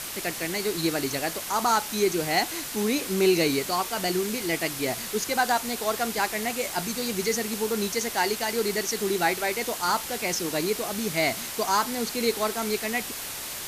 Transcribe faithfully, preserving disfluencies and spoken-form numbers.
से कट करना है जो ये वाली जगह। तो अब आपकी ये जो है पूरी मिल गई है, तो आपका बैलून भी लटक गया है। उसके बाद आपने एक और काम क्या करना है कि अभी तो ये विजय सर की फोटो नीचे से काली काली और इधर से थोड़ी वाइट वाइट है, तो आपका कैसे होगा, ये तो अभी है, तो आपने उसके लिए एक और काम ये करना है,